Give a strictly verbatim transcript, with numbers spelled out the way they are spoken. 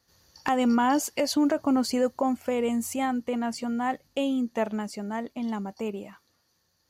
Además es un reconocido conferenciante nacional e internacional en la materia.